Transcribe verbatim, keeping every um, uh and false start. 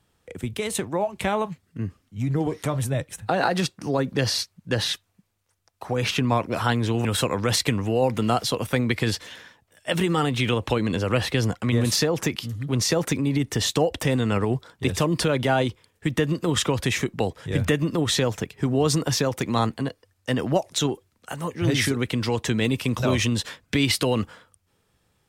if he gets it wrong, Callum, mm. you know what comes next. I, I just like this this question mark that hangs over, you know, sort of risk and reward and that sort of thing, because every managerial appointment is a risk, isn't it? I mean, yes. when Celtic mm-hmm. when Celtic needed to stop ten in a row, they yes. turned to a guy who didn't know Scottish football, yeah. who didn't know Celtic, who wasn't a Celtic man, and it, and it worked. So I'm not really His, sure we can draw too many conclusions no. based on